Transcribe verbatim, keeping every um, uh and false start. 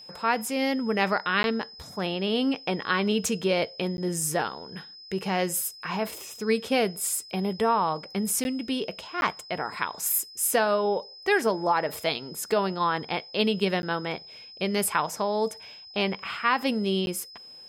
AirPods in whenever I'm planning and I need to get in the zone because I have three kids and a dog and soon to be a cat at our house. So there's a lot of things going on at any given moment in this household, and having these